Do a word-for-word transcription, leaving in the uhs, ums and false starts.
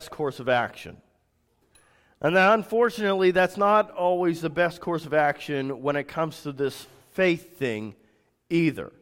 course of action. And that, unfortunately, that's not always the best course of action when it comes to this faith thing either.